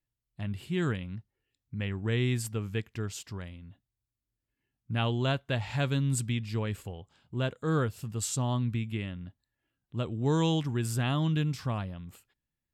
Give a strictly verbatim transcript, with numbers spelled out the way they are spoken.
and hearing may raise the victor strain. Now let the heavens be joyful, let earth the song begin, let world resound in triumph,